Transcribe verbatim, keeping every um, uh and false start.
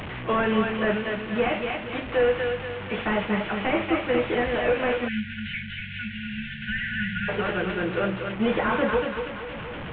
Und ähm, jetzt gibt es, ich weiß nicht, auf Facebook bin ich in irgendwelchen sind und nicht alle